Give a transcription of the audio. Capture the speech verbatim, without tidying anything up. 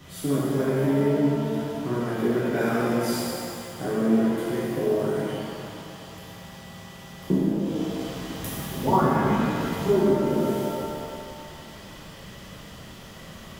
So playing one of my favorite ballads, I wrote in twenty-four. One, two.